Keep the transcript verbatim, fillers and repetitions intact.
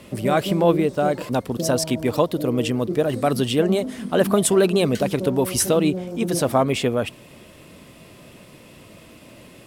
W Joachimowie, tak, napór carskiej piechoty, którą będziemy odpierać bardzo dzielnie, ale w końcu ulegniemy, tak jak to było w historii i wycofamy się właśnie.